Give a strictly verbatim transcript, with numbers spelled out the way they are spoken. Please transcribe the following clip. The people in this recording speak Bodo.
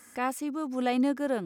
गासैबो बुलायनो गोरों.